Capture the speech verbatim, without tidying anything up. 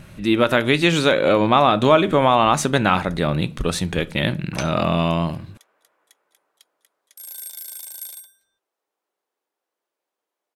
Iba tak viete, že mala, Dua Lipa mala na sebe náhrdelník, prosím pekne. Uh...